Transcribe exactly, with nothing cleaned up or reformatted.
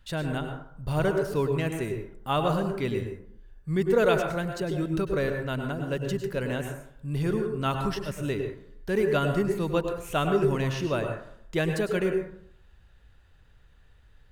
शांना भारत सोडण्याचे आवाहन केले. मित्रराष्ट्रांच्या युद्धप्रयत्नांना लज्जित करण्यास नेहरू नाखुश असले तरी गांधींसोबत सामील होण्याशिवाय त्यांच्याकडे